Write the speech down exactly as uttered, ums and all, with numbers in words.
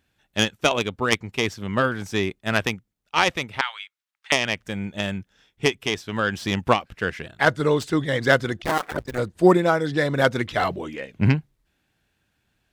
and it felt like a break in case of emergency. And I think I think Howie panicked and, and hit case of emergency and brought Patricia in. After those two games, after the after the 49ers game and after the Cowboy game. Mm-hmm.